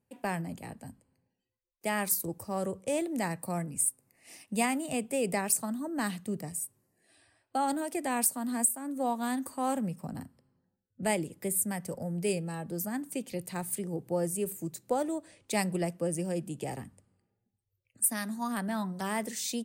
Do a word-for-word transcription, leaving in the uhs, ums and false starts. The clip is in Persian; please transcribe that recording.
برنگردند. درس و کار و علم در کار نیست. یعنی عده درسخوان‌ها محدود است و آنها که درسخوان هستند واقعا کار می‌کنند. ولی قسمت عمده مرد و زن فکر تفریح و بازی فوتبال و جنگولک بازی‌های دیگرند. زنها همه آنقدر شیک